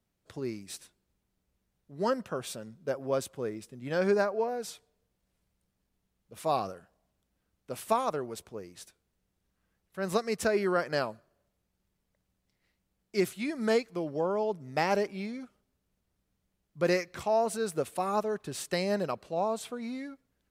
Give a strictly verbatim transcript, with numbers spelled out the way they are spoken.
pleased. One person that was pleased. And do you know who that was? The Father. The Father was pleased. Friends, let me tell you right now, if you make the world mad at you, but it causes the Father to stand in applause for you,